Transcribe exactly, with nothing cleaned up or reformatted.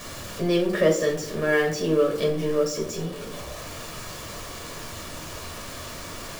Nim Crescent, Meranti Road, Envy City.